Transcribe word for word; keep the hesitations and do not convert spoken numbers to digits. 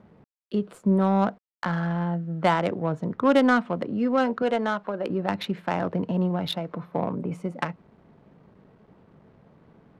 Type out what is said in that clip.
it's not uh, that it wasn't good enough or that you weren't good enough or that you've actually failed in any way, shape or form. This is